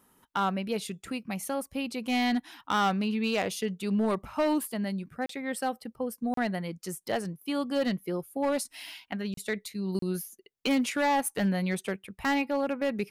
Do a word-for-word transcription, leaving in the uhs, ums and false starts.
Uh, maybe I should tweak my sales page again. Uh, maybe I should do more posts, and then you pressure yourself to post more, and then it just doesn't feel good and feel forced. And then you start to lose interest, and then you start to panic a little bit because